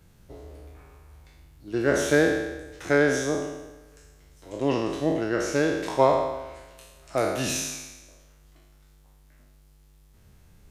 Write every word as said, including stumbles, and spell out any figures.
les versets treize, pardon, je me trompe, les versets trois à dix.